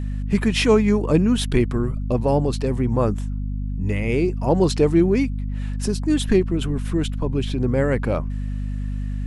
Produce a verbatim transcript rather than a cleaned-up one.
He could show you a newspaper of almost every month, nay, almost every week, since newspapers were first published in America.